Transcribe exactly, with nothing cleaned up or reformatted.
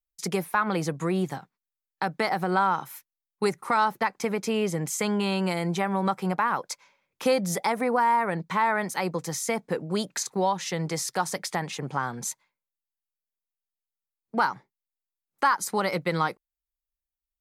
to give families a breather, a bit of a laugh, with craft activities and singing and general mucking about. Kids everywhere and parents able to sip at weak squash and discuss extension plans. Well, that's what it had been like.